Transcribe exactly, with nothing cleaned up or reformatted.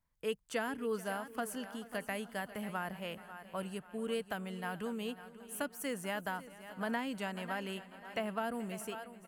ایک چار روزہ فصل کی کٹائی کا تہوار ہے اور یہ پورے تمل ناڈو میں سب سے زیادہ منائے جانے والے تہواروں میں سے